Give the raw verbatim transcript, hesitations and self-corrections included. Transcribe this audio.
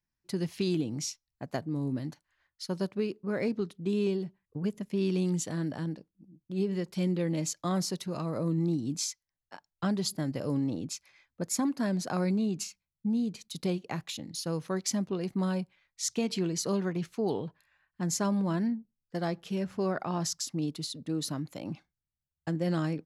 to the feelings at that moment, so that we were able to deal with the feelings and, and give the tenderness, answer to our own needs, understand their own needs. But sometimes our needs need to take action. So, for example, if my schedule is already full and someone that I care for asks me to do something, and then I